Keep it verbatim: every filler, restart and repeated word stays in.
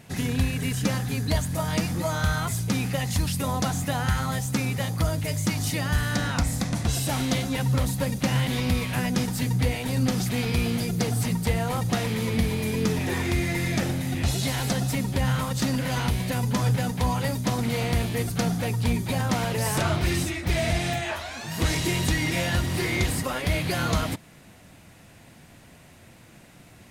Видеть яркий блеск твоих глаз, и хочу, чтобы осталась ты такой, как сейчас. Сомнения просто гони, они тебе не нужны, не весь дело, пойми. Я за тебя очень рад, тобой доволен вполне, ведь вот таких говорят. Сам ты себе выкинь диеты из своей головы.